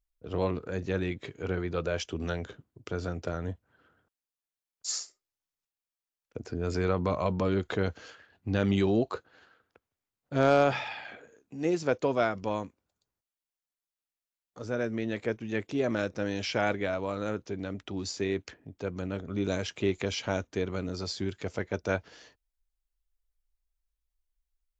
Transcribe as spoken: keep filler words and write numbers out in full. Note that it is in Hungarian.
egy elég rövid adást tudnánk prezentálni. Tehát, hogy azért abban abba ők nem jók. Nézve tovább a, az eredményeket, ugye kiemeltem én sárgával, lehet, hogy nem túl szép, itt ebben a lilás-kékes háttérben ez a szürke-fekete